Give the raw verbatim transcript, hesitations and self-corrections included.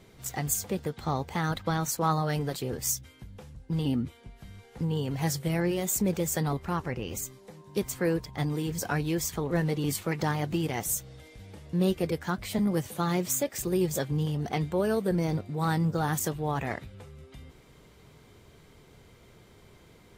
and spit the pulp out while swallowing the juice. Neem. Neem has various medicinal properties. Its fruit and leaves are useful remedies for diabetes. Make a decoction with five to six leaves of neem and boil them in one glass of water.